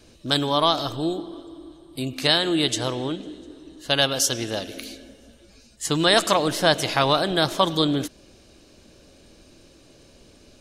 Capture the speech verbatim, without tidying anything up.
من وراءه إن كانوا يجهرون فلا بأس بذلك. ثم يقرأ الفاتحة وأنها فرض من